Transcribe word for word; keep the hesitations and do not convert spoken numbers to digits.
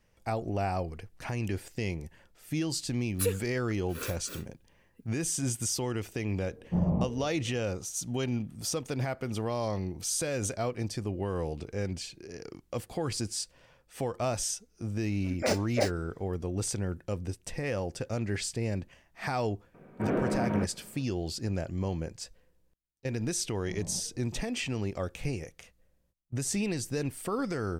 out loud kind of thing feels to me very Old Testament. This is the sort of thing that Elijah, when something happens wrong, says out into the world. And of course, it's for us, the reader or the listener of the tale, to understand how the protagonist feels in that moment. And in this story, it's intentionally archaic. The scene is then further